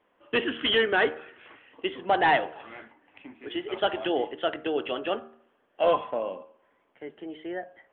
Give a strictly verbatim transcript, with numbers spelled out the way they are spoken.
This is for you, mate. This is my nail. Which is, it's like a door. It's like a door, John. John. Oh. Can, can you see that?